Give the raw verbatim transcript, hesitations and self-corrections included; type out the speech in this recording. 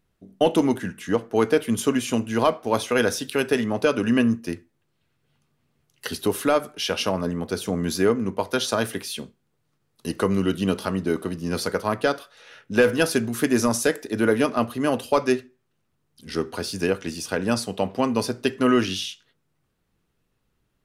ou entomoculture pourrait être une solution durable pour assurer la sécurité alimentaire de l'humanité? Christophe Lave, chercheur en alimentation au Muséum, nous partage sa réflexion. Et comme nous le dit notre ami de Covid mille neuf cent quatre-vingt-quatre, l'avenir c'est de bouffer des insectes et de la viande imprimée en trois D. Je précise d'ailleurs que les Israéliens sont en pointe dans cette technologie.